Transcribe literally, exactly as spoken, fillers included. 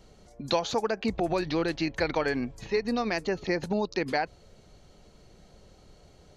দর্শকরা কি প্রবল জোরে চিৎকার করেন। সেদিনও ম্যাচের শেষ মুহূর্তে ব্যাট